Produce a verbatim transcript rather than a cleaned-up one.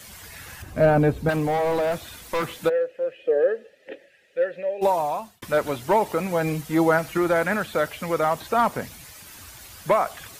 And it's been more or less first there, first served. There's no law that was broken when you went through that intersection without stopping. But